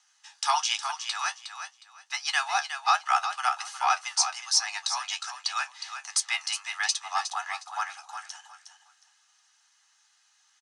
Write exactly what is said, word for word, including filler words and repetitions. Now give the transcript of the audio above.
Told you you couldn't do it. Do it. Do it. But you know what? You know, I'd rather put up with five minutes of people saying I told you you couldn't do it than spending the rest of my life wondering, wondering, wondering.